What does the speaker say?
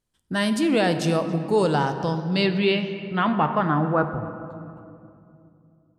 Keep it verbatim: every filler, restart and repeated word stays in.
Nigeria ji ọkpụ goolu atọ merie na mgbakọ na mwepụ.